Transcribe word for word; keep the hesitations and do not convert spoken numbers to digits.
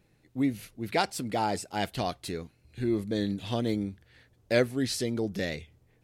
we've we've got some guys I've talked to who have been hunting every single day